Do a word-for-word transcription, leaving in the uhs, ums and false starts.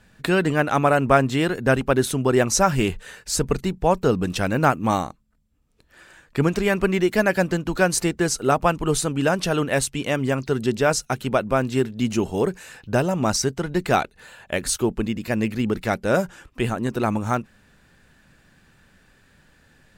ke dengan amaran banjir daripada sumber yang sahih seperti portal bencana NADMA. Kementerian Pendidikan akan tentukan status lapan puluh sembilan calon S P M yang terjejas akibat banjir di Johor dalam masa terdekat. Exco Pendidikan Negeri berkata pihaknya telah menghantar